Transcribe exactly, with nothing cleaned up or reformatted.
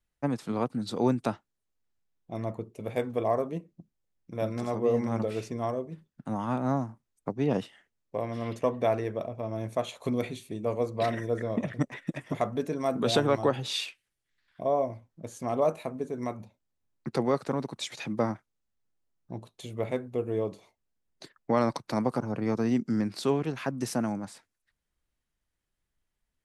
جامد في اللغات من زمان. وانت؟ انا كنت بحب العربي لان انت انا ابويا طبيعي وامي العربي. مدرسين عربي. انا ع- اه طبيعي. فانا متربي عليه بقى، فما ينفعش اكون وحش فيه، ده غصب عني لازم ابقى حلو. وحبيت يبقى المادة يعني شكلك مع وحش. اه بس مع الوقت حبيت المادة. طب وايه اكتر مادة كنتش بتحبها؟ ما كنتش بحب الرياضة. ولا انا كنت انا بكره الرياضة دي من صغري لحد ثانوي مثلا.